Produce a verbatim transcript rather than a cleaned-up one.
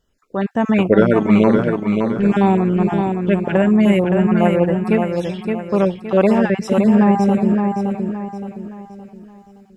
Cuéntame, cuéntame, algún nombre? No, no, no, recuérdame de uno, la verdad es que, que productores a veces no, no, no, no.